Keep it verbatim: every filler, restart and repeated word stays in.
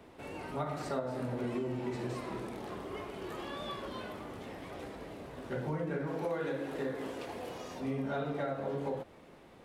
maksaa sinulle julkisesti. Ja kun te rukoilette, niin älkää olko